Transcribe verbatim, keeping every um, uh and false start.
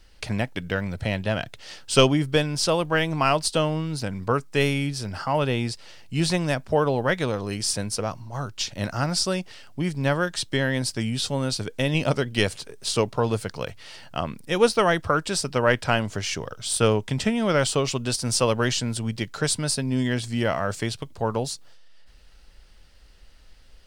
connected during the pandemic. So we've been celebrating milestones and birthdays and holidays using that portal regularly since about March. And honestly, we've never experienced the usefulness of any other gift so prolifically. Um, it was the right purchase at the right time for sure. So continuing with our social distance celebrations, we did Christmas and New Year's via our Facebook portals.